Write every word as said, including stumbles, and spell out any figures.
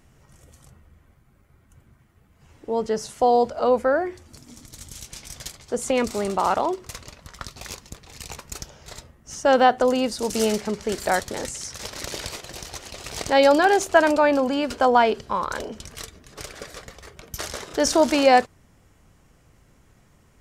We'll just fold over the sampling bottle so that the leaves will be in complete darkness. Now you'll notice that I'm going to leave the light on. This will be a